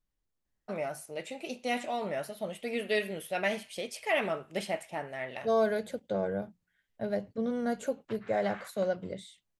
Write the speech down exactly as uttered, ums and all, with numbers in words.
aslında. Çünkü ihtiyaç olmuyorsa sonuçta yüzde yüzün üstüne ben hiçbir şey çıkaramam dış etkenlerle. Doğru, çok doğru. Evet, bununla çok büyük bir alakası olabilir.